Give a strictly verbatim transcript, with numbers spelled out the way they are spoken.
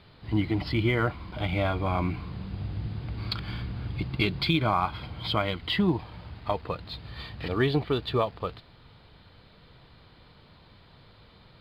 And you can see here I have um, it, it teed off, so I have two outputs. And the reason for the two outputs